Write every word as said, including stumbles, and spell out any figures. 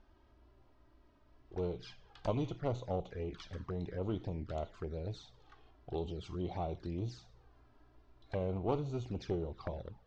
which I'll need to press Alt H and bring everything back for this. We'll just re-hide these. And what is this material called?